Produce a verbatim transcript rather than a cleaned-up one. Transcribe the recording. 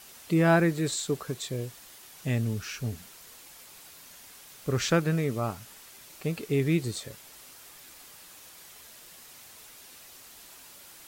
ત્યારે જે સુખ છે એનું શું? પૃષદની વાત કંઈક એવી જ છે.